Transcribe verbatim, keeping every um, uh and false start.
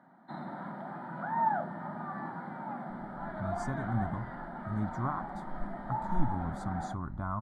And he set it in the middle, and they dropped a cable of some sort down.